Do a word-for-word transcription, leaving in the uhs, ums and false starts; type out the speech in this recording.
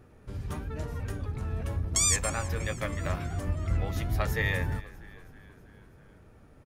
대단한 정력가입니다. 오십사 세에